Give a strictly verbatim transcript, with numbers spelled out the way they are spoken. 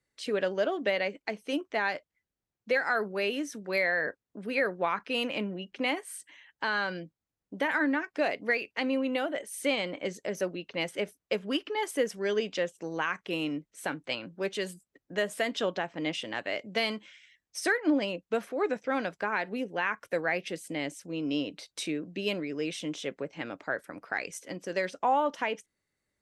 to it a little bit, I, I think that there are ways where we are walking in weakness um, that are not good, right? I mean, we know that sin is, is a weakness. If if weakness is really just lacking something, which is the essential definition of it, then certainly before the throne of God, we lack the righteousness we need to be in relationship with him apart from Christ. And so there's all types